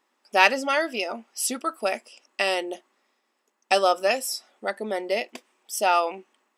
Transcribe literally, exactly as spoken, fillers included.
that is my review. Super quick, and I love this. Recommend it. So